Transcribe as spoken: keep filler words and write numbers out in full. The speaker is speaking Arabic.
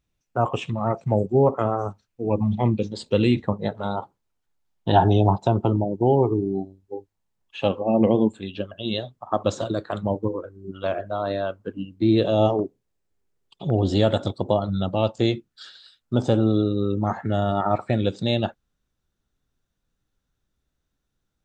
أتناقش معك موضوع آه، هو مهم بالنسبة لي، كوني أنا يعني مهتم في الموضوع وشغال عضو في جمعية. أحب أسألك عن موضوع العناية بالبيئة وزيادة الغطاء النباتي. مثل ما احنا عارفين الاثنين،